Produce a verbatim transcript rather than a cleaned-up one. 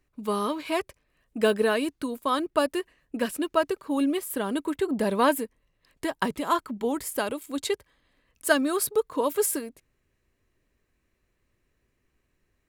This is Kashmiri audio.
واو ہیتھ گگرایہ طوفان پتہٕ گژھنہٕ پتہٕ کھوٗل مےٚ سرٛانہٕ کٹھیُک دروازٕ تہٕ اتہِ اکھ بوٚڑ سرپھ وٕچھتھ ژمیوس بہٕ خوفہٕ سۭتۍ۔